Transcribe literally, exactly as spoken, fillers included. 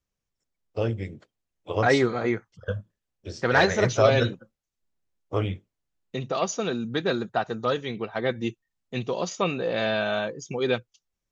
دايفنج، الغطس. ايوه ايوه. بس طب انا عايز يعني اسالك انت سؤال. عندك. قول لي. انت اصلا البدل اللي بتاعت الدايفنج والحاجات دي، انتوا اصلا آه اسمه ايه ده،